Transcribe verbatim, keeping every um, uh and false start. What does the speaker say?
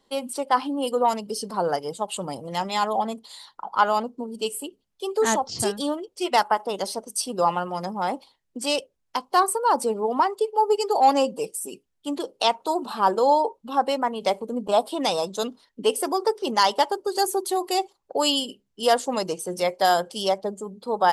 এর যে কাহিনী এগুলো অনেক বেশি ভালো লাগে সবসময়, মানে আমি আরো অনেক আরো অনেক মুভি দেখছি, কিন্তু আচ্ছা। সবচেয়ে ইউনিক যে ব্যাপারটা এটার সাথে ছিল আমার মনে হয় যে একটা আছে না যে রোমান্টিক মুভি কিন্তু অনেক দেখছি, কিন্তু এত ভালোভাবে মানে দেখো তুমি দেখে নাই একজন দেখছে বলতে কি নায়িকাটা তো জাস্ট হচ্ছে ওকে ওই ইয়ার সময় দেখছে যে একটা কি একটা যুদ্ধ বা